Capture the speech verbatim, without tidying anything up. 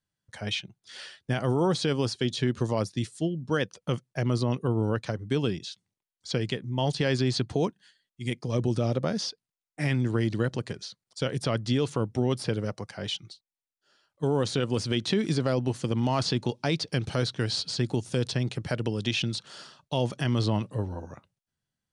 location. Now, Aurora Serverless v two provides the full breadth of Amazon Aurora capabilities. So you get multi-A Z support, you get global database, and read replicas. So it's ideal for a broad set of applications. Aurora Serverless v two is available for the MySQL eight and PostgreSQL thirteen compatible editions of Amazon Aurora.